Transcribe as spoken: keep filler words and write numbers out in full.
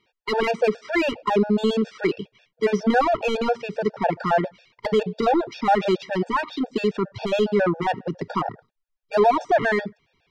And when I say free, I mean free. There's no annual fee for the credit card, and they don't charge a transaction fee for paying your rent with the card. You'll also earn